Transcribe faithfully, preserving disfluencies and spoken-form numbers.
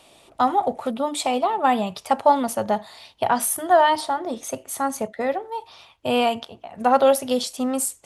Ama okuduğum şeyler var, yani kitap olmasa da. Ya aslında ben şu anda yüksek lisans yapıyorum ve e, daha doğrusu geçtiğimiz